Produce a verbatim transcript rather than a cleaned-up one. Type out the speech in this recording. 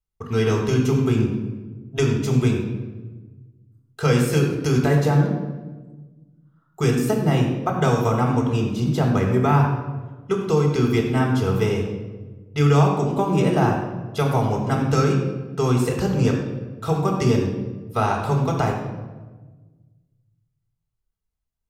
Một người đầu tư trung bình, đừng trung bình. Khởi sự từ tay trắng. Quyển sách này bắt đầu vào năm một nghìn chín trăm bảy mươi ba, lúc tôi từ Việt Nam trở về. Điều đó cũng có nghĩa là trong vòng một năm tới, tôi sẽ thất nghiệp, không có tiền và không có tài.